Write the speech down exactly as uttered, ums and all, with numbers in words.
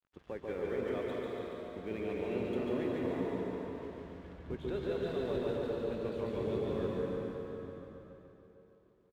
Looks like uh, raindrops are getting on the lens to rain tomorrow, which does help somewhat. Depends on strong winds or